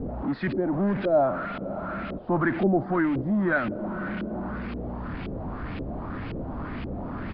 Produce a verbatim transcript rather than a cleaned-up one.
e se pergunta sobre como foi o dia,